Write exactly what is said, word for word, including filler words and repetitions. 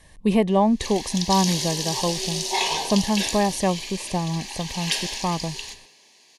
We had long talks in Barney's over the whole thing, sometimes by ourselves with Starlight, sometimes with Father.